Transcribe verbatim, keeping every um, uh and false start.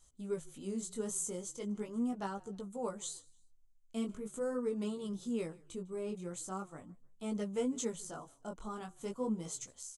You refuse to assist in bringing about the divorce, and prefer remaining here to brave your sovereign and avenge yourself upon a fickle mistress.